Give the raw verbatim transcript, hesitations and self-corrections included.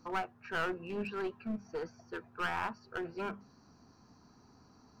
electrode usually consists of brass or zinc